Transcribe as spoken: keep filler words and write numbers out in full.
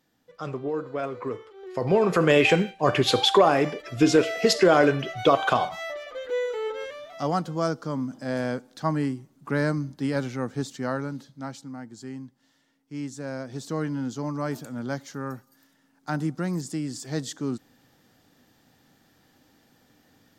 and the Wordwell Group. For more information or to subscribe, visit history ireland dot com. I want to welcome uh, Tommy Graham, the editor of History Ireland, national magazine. He's a historian in his own right and a lecturer, and he brings these hedge schools